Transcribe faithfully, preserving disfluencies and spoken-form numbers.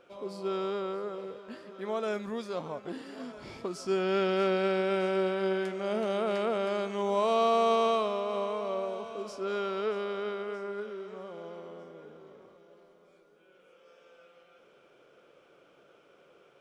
حسین این مال امروزه ها. حسین و حسین